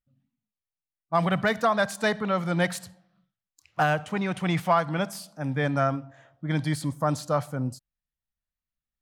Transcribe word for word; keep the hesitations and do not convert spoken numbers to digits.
Now, I'm going to break down that statement over the next uh, twenty or twenty-five minutes, and then um, we're going to do some fun stuff and